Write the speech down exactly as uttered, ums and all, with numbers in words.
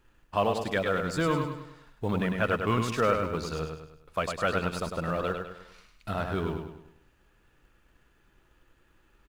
huddles together in Zoom. A woman named Heather Boonstra, who was a vice president of something or other, uh, who